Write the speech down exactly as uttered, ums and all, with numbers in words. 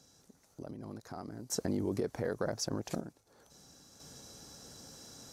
Let me know in the comments, and you will get paragraphs in return.